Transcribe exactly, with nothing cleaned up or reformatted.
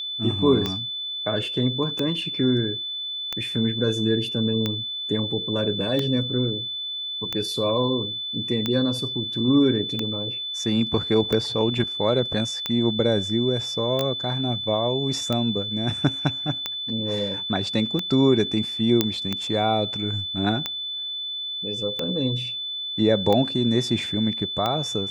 E, pô, Aham. acho que é importante que o- os filmes brasileiros também tenham popularidade, né, pro, o pessoal entender a nossa cultura e tudo mais. Sim, porque o pessoal de fora pensa que o Brasil é só carnaval e samba, né? É, Mas tem cultura, tem filmes, tem teatro, né? exatamente. E é bom que nesses filmes que passa